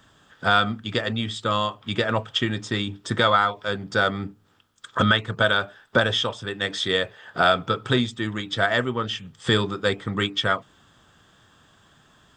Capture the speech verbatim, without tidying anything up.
Um, you get a new start. You get an opportunity to go out and um, and make a better better shot of it next year. Um, but please do reach out. Everyone should feel that they can reach out.